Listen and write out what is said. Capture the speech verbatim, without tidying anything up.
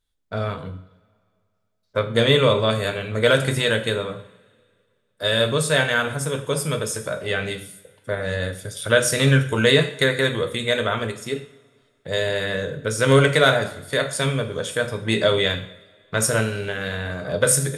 اه. طب جميل والله، يعني المجالات كتيرة كده بقى. آه، بص يعني على حسب القسم، بس في يعني في في خلال سنين الكلية كده كده بيبقى فيه جانب عملي كتير. آه، بس زي ما بقول لك كده، في اقسام ما بيبقاش فيها تطبيق قوي يعني. مثلا آه، بس